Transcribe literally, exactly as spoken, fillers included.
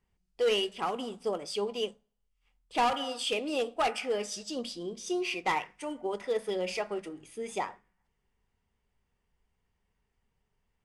对条例做了修订。条例全面贯彻习近平新时代中国特色社会主义思想。